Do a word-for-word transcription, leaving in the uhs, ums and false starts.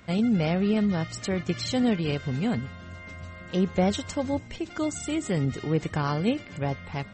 In Merriam-Webster 딕셔너리에 보면 A vegetable pickle seasoned with garlic, red pepper,